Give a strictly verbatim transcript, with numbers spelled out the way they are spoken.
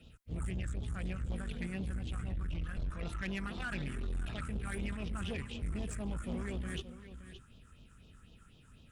Ludzie nie są w stanie odkładać pieniędzy na czarną godzinę. Polska nie ma armii. W takim kraju nie można żyć. Więc nam oferują to jeszcze